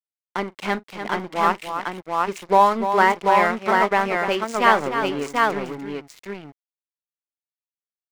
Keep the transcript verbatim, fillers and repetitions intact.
Unkempt and unwashed, unwashed, his long black hair hung around her face sallow in the extreme.